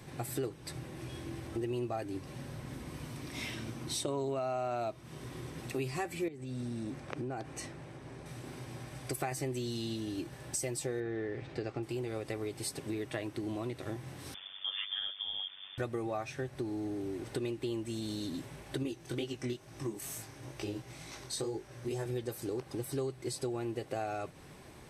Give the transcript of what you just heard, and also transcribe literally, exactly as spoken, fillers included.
afloat in the main body. So uh, we have here the nut to fasten the sensor to the container or whatever it is that we are trying to monitor. Rubber washer to to maintain the to make to make it leak proof. Okay, so we have here the float. The float is the one that uh,